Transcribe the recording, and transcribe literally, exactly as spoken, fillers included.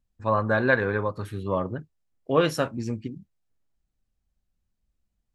falan derler ya, öyle bir atasözü vardı. O hesap bizimki.